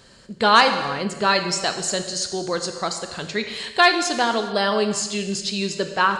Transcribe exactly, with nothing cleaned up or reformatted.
guidelines, guidance that was sent to school boards across the country, guidance about allowing students to use the bathroom